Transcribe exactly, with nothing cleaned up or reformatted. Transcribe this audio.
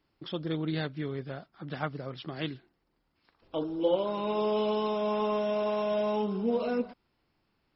soo diray wariyaha v o da Cabdixaafid Cawil Ismaaciil. Allahu akbar.